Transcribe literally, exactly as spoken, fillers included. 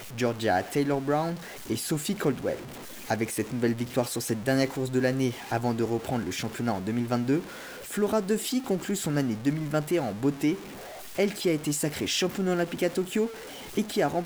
Georgia Taylor Brown et Sophie Coldwell. Avec cette nouvelle victoire sur cette dernière course de l'année avant de reprendre le championnat en deux mille vingt-deux, Flora Duffy conclut son année deux mille vingt et un en beauté, elle qui a été sacrée championne olympique à Tokyo et qui a remporté